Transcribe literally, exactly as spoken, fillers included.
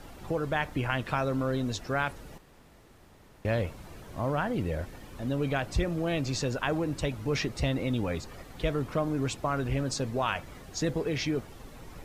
quarterback behind Kyler Murray in this draft. Okay, all righty there. And then we got Tim Wins. He says, I wouldn't take Bush at ten anyways. Kevin Crumley responded to him and said, why? Simple issue of